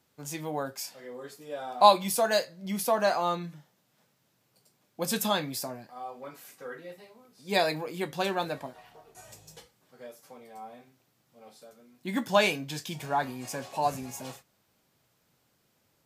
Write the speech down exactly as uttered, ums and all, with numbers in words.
Let's see if it works. Okay, where's the, uh... Oh, you start at, you start at, um... What's the time you start at? Uh, one thirty, I think it was? Yeah, like, here, play around that part. Okay, that's twenty-nine. one oh seven. You can play it and just keep dragging instead of pausing and stuff.